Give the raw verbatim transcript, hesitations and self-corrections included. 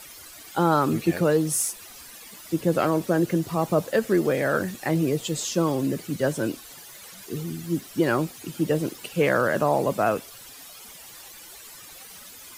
um, okay. because because Arnold Glenn can pop up everywhere, and he has just shown that he doesn't, he, you know, he doesn't care at all about